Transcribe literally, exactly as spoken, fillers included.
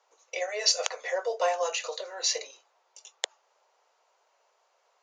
Areas of comparable biological diversity.